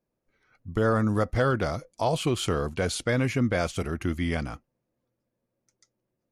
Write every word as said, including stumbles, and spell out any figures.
Baron Ripperda also served as Spanish ambassador to Vienna.